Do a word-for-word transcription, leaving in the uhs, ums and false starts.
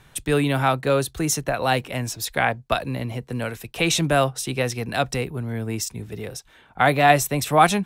Spiel, you know how it goes. Please hit that like and subscribe button and hit the notification bell so you guys get an update when we release new videos. All right, guys, thanks for watching.